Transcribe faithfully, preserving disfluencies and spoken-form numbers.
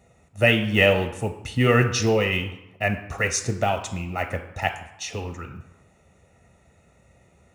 They yelled for pure joy and pressed about me like a pack of children.